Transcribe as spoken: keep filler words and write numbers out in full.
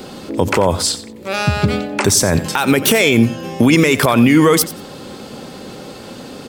of course, the scent. At McCain, we make our new roast